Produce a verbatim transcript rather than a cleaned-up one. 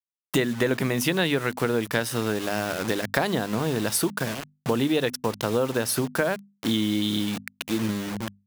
de, de lo que mencionas, yo recuerdo el caso de la, de la caña, ¿no? Y del azúcar. Bolivia era exportador de azúcar y